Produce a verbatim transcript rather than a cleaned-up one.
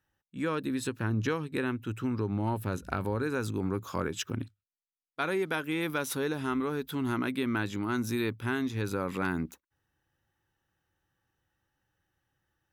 یا دویست و پنجاه گرم توتون رو معاف از عوارض از گمرک خارج کنید. برای بقیه وسایل همراهتون هم اگه مجموعاً زیر پنج هزار رند